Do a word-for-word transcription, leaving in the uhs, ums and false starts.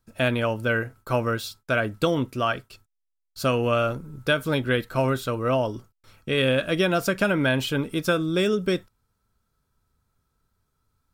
any of their covers that I don't like. So uh, definitely great covers overall. Uh, again, as I kind of mentioned, it's a little bit